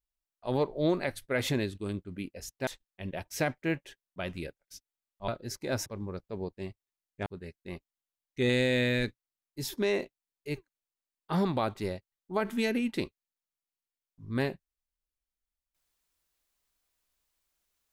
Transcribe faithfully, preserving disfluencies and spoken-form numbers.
our own expression is going to be established and accepted by the others. और इसके असर मुरतब होते हैं क्या वो देखते हैं कि इसमें एक अहम बात यह है what we are eating. मैं